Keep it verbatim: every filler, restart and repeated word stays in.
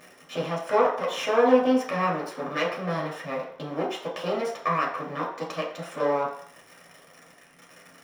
She had thought that surely these garments would make a man of her in which the keenest eye could not detect a flaw.